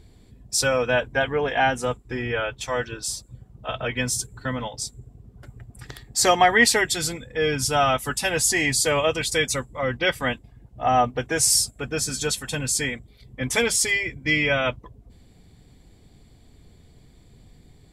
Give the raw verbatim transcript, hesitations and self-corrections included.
So that, that really adds up the uh, charges uh, against criminals. So my research isn't, is uh, for Tennessee, so other states are, are different, uh, but this but this is just for Tennessee. In Tennessee, the uh,